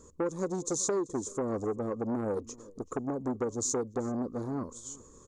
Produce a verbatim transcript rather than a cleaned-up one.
What had he to say to his father about the marriage that could not be better said down at the house?